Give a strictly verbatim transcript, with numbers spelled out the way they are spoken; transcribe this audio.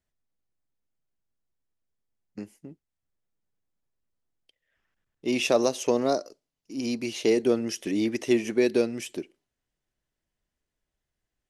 Hı hı. İnşallah sonra iyi bir şeye dönmüştür. İyi bir tecrübeye dönmüştür.